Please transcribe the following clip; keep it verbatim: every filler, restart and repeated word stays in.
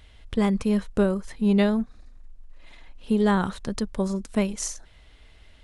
Plenty of both, you know. He laughed at the puzzled face.